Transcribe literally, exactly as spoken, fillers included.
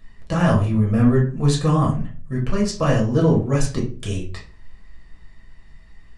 dial, he remembered, was gone, replaced by a little rustic gate.